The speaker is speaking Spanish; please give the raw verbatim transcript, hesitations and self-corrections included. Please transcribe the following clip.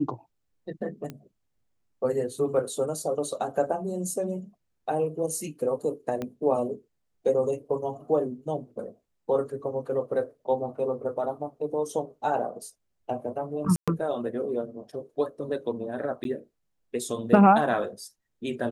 cinco. Oye, súper, suena sabroso. Acá también se ve algo así, creo que tal cual, pero desconozco el nombre, porque como que lo, pre- como que lo preparan más que todo son árabes. Acá también cerca de donde yo vivo hay muchos puestos de comida rápida que son de Ajá. árabes y